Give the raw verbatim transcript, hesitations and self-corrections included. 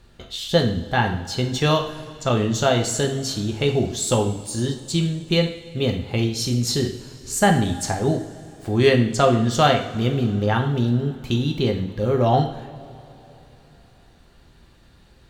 圣诞千秋，赵元帅身骑黑虎，手执金鞭，面黑心赤，善理财物。伏愿赵元帅怜悯良民，提点德容。